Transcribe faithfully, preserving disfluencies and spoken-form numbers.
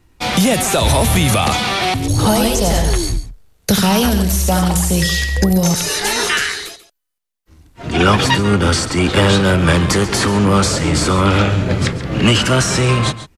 Jetzt auch auf Viva. Heute dreiundzwanzig Uhr. Glaubst du, dass die Elemente tun, was sie sollen? Nicht was sie